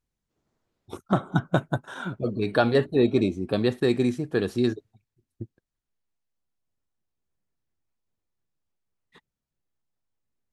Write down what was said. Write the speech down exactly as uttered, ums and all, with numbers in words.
Ok, cambiaste de crisis, cambiaste de crisis, pero sí es...